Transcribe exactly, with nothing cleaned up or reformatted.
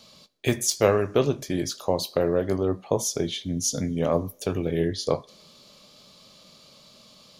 Its variability is caused by irregular pulsations in the outer layers of the